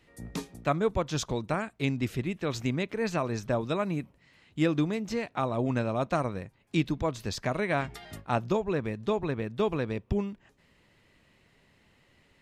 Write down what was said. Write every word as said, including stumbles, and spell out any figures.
També ho pots escoltar en diferit els dimecres a les deu de la nit i el diumenge a la una de la tarda, i t'ho pots descarregar a w w w punt